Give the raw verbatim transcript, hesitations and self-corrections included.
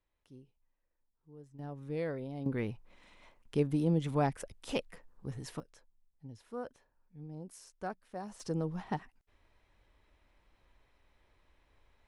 who was now very angry, gave the image of wax a kick with his foot, and his foot remained stuck fast in the wax.